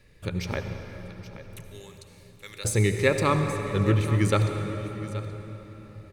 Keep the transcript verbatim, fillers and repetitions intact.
entscheiden. Und wenn wir das dann geklärt haben, dann würde ich, wie gesagt,